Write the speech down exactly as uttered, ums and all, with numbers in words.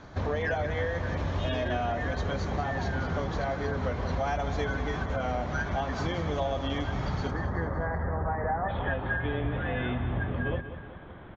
parade out here, and uh, I'm going to spend some time with some folks out here, but I'm glad I was able to get uh, on Zoom with all of you. So this year's National Night Out has been a